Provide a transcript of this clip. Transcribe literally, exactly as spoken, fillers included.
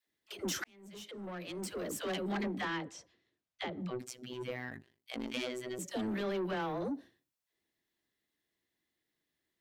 can transition more into it. So I wanted that that book to be there, and it is, and it's done really well.